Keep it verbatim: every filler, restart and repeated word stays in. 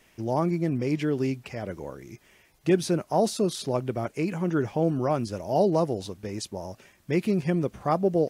belonging in Major League category. Gibson also slugged about eight hundred home runs at all levels of baseball, making him the probable